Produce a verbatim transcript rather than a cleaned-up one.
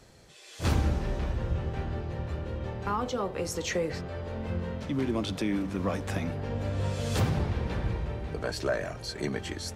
Our job is the truth. You really want to do the right thing. The best layouts, images,